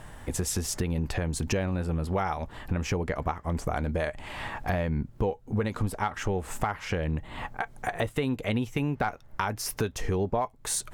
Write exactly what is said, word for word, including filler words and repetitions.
it's assisting in terms of journalism as well, and I'm sure we'll get back onto that in a bit. Um, but when it comes to actual fashion, I, I think anything that adds to the toolbox